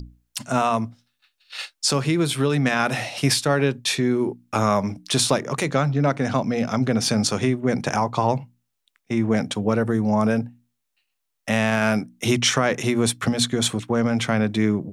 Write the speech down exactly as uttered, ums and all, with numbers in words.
Um, so he was really mad. He started to um, just like, okay, God, you're not going to help me. I'm going to sin. So he went to alcohol. He went to whatever he wanted. And he tried, he was promiscuous with women, trying to do